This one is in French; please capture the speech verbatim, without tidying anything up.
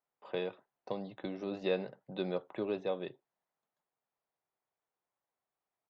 frère, tandis que Josiane demeure plus réservée.